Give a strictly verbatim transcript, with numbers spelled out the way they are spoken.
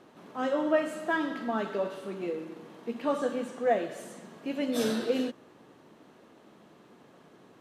I always thank my God for you because of his grace given you in